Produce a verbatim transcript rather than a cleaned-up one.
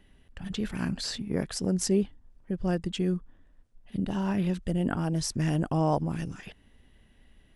Twenty francs, your excellency, replied the Jew, and I have been an honest man all my life.